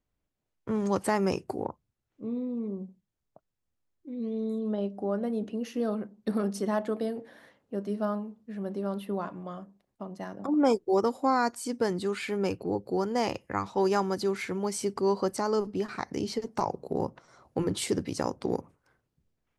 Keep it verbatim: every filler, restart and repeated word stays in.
嗯，我在美国。嗯嗯，美国，那你平时有有其他周边有地方有什么地方去玩吗？放假的嗯，话，美国的话，基本就是美国国内，然后要么就是墨西哥和加勒比海的一些岛国，我们去的比较多。